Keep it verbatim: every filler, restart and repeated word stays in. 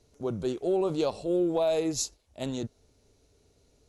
would be all of your hallways and your